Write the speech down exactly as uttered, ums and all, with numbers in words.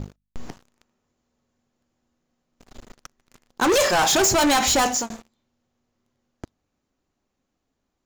А мне хорошо с вами общаться.